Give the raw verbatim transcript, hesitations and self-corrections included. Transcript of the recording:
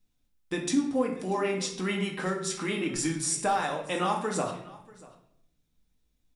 The two point four inch three D curved screen exudes style and offers a